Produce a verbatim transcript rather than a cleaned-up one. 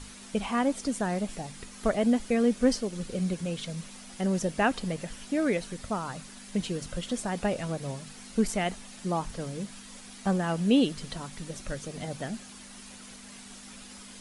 It had its desired effect, for Edna fairly bristled with indignation, and was about to make a furious reply when she was pushed aside by Elinor, who said loftily, "Allow me to talk to this person, Edna."